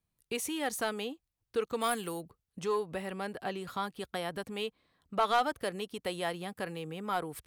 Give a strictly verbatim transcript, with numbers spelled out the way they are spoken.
اسی عرصہ میں ترکمان لوگ جو بہرمند علی خاں کی قیادت میں بغاوت کرنے کی تیاریاں کرنے میں معروف تھے۔